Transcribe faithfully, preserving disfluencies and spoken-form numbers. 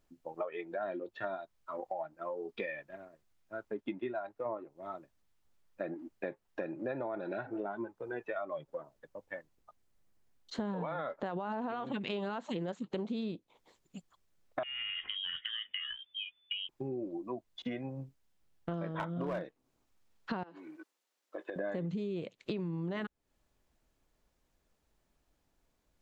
ของเราเองได้รสชาติเอาอ่อนเอาแก่ได้ถ้าไปกินที่ร้านก็อย่างว่าแหละแต่แต่แต่แน่นอนอ่ะนะร้านมันก็น่าจะอร่อยกว่าแต่ก็แพงใช่แต่ว่าแต่ว่าถ้าเราทำเองแล้วใส่เนื้อสัตว์เต็มที่ผู้ลูกชิ้นใส่ผักด้วยค่ะก็จะได้เต็มที่อิ่มแน่นอน